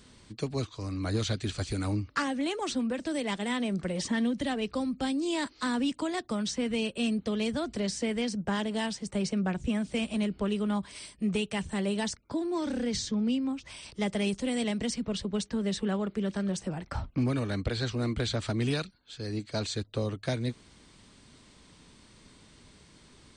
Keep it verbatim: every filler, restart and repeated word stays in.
Pues con mayor satisfacción aún. Hablemos, Humberto, de la gran empresa Nutrave, compañía avícola con sede en Toledo, tres sedes, Vargas, estáis en Barcience, en el polígono de Cazalegas. ¿Cómo resumimos la trayectoria de la empresa y, por supuesto, de su labor pilotando este barco? Bueno, la empresa es una empresa familiar, se dedica al sector cárnico.